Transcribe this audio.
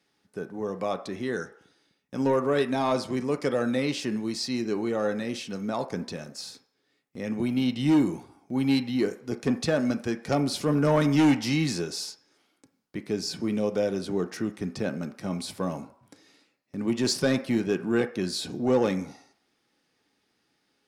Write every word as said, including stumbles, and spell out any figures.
that we're about to hear. And Lord, right now, as we look at our nation, we see that we are a nation of malcontents. And we need you. We need you, the contentment that comes from knowing you, Jesus, because we know that is where true contentment comes from. And we just thank you that Rick is willing